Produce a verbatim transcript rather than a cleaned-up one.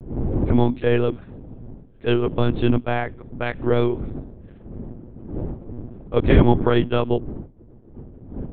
Come on, Caleb. Caleb punch in the back, back row. Okay, I'm gonna pray double.